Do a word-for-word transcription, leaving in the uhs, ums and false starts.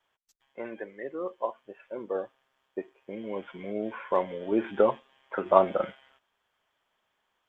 In the middle of December, the king was moved from Windsor to London.